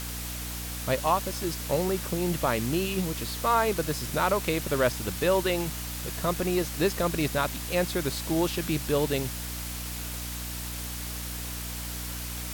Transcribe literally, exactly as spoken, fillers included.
My office is only cleaned by me, which is fine, but this is not okay for the rest of the building. The company is, this company is not the answer. The school should be building